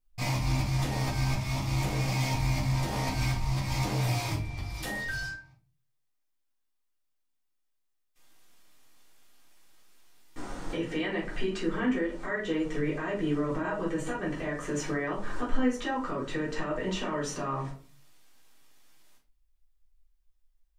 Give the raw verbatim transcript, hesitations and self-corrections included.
A FANUC P two hundred R J three I B robot with a seventh axis rail applies gel coat to a tub and shower stall.